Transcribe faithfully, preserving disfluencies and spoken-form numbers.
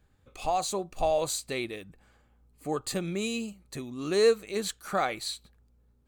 Apostle Paul stated, "For to me to live is Christ,